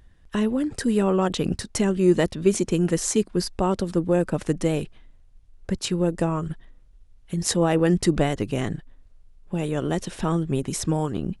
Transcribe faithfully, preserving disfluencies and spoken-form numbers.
I went to your lodging to tell you that visiting the sick was part of the work of the day, but you were gone, and so I went to bed again, where your letter found me this morning.